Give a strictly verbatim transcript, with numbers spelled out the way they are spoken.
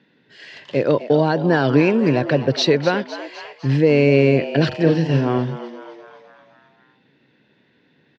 אוהד נהרין, מלהקת בת שבע, והלכתי לראות את ה...